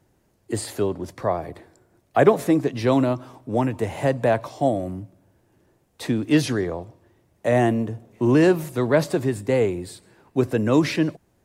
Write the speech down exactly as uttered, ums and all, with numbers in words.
is filled with pride. I don't think that Jonah wanted to head back home to Israel and live the rest of his days with the notion